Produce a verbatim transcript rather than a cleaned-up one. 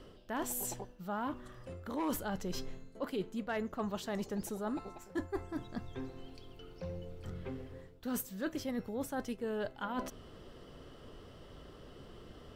Das war großartig. Okay, die beiden kommen wahrscheinlich dann zusammen. Du hast wirklich eine großartige Art,